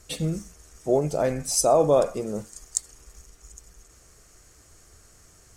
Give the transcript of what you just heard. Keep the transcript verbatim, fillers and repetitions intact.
wohnt ein Zauber inne.